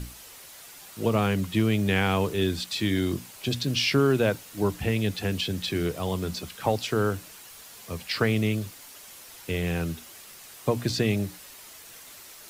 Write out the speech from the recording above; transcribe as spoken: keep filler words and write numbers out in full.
what I'm doing now is to just ensure that we're paying attention to elements of culture, of training, and focusing